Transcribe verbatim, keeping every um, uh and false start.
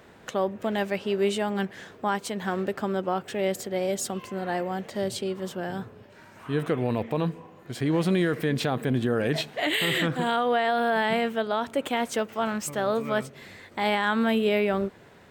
club whenever he was young, and watching him become the boxer he is today is something that I want to achieve as well. You've got one up on him, because he wasn't a European champion at your age. Oh well, I have a lot to catch up on him still, but I am a year young.